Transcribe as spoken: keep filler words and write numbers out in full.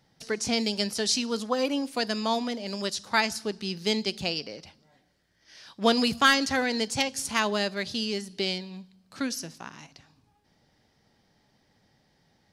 pretending. And so she was waiting for the moment in which Christ would be vindicated. When we find her in the text, however, he has been crucified.